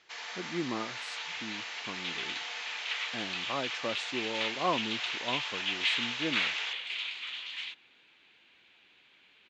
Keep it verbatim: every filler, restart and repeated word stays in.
but you must be hungry, and I trust you will allow me to offer you some dinner.